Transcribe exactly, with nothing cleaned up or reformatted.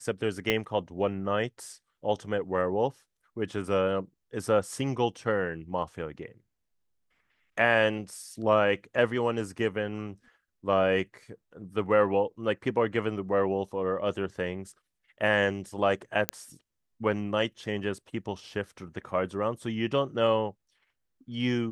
except there's a game called One Night Ultimate Werewolf, which is a is a single turn Mafia game. And like everyone is given like the werewolf, like people are given the werewolf or other things, and like at when night changes, people shift the cards around, so you don't know. You